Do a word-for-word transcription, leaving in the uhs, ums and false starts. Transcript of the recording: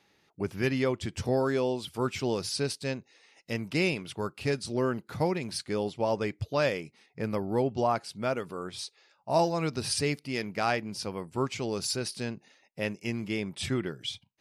with video tutorials, virtual assistant, and games where kids learn coding skills while they play in the Roblox metaverse, all under the safety and guidance of a virtual assistant and in-game tutors.